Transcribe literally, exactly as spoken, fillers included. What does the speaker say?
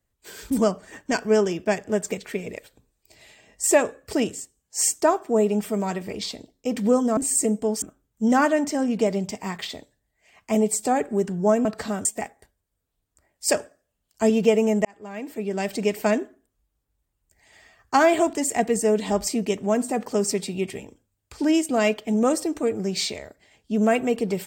Well, not really, but let's get creative. So please, stop waiting for motivation. It will not be simple, not until you get into action. And it starts with one outcome step. So, are you getting in that line for your life to get fun? I hope this episode helps you get one step closer to your dream. Please like and most importantly share. You might make a difference.